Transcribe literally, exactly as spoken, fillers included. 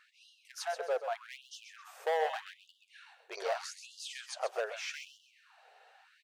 concerned about my grades falling because these students are very short.